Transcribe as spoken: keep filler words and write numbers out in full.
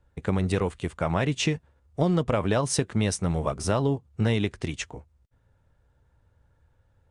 командировки в Камаричи он направлялся к местному вокзалу на электричку.